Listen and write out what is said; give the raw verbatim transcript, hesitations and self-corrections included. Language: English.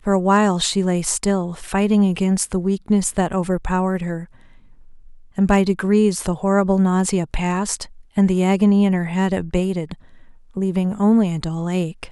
For a while she lay still, fighting against the weakness that overpowered her, and by degrees the horrible nausea passed, and the agony in her head abated, leaving only a dull ache.